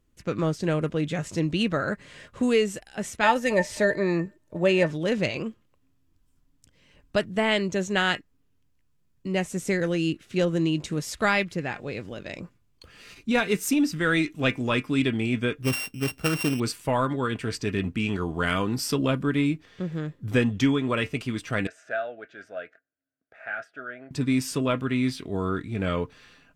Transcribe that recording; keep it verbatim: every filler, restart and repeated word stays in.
but most notably Justin Bieber, who is espousing a certain way of living, but then does not necessarily feel the need to ascribe to that way of living. Yeah, it seems very like likely to me that the the person was far more interested in being around celebrity mm-hmm. than doing what I think he was trying to sell, which is like pastoring to these celebrities or, you know,